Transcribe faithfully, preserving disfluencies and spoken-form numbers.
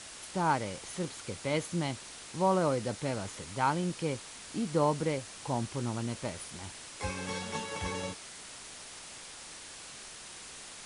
Stare srpske pesme, voleo je da peva sevdalinke i dobre komponovane pesme.